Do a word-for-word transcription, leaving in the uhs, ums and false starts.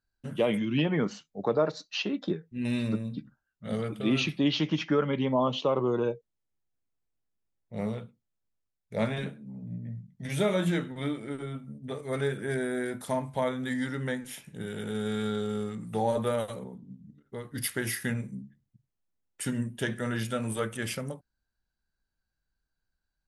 Yani yürüyemiyorsun. O kadar şey ki. Hmm. Evet, evet. Değişik değişik hiç görmediğim ağaçlar böyle. Evet. Yani güzel acı bu, e, da- öyle e, kamp halinde yürümek, e, doğada üç beş gün tüm teknolojiden uzak yaşamak